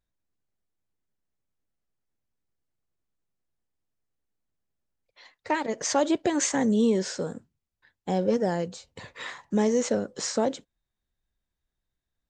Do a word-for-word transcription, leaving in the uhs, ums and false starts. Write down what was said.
Cara, só de pensar nisso, é verdade. Mas assim, ó, só de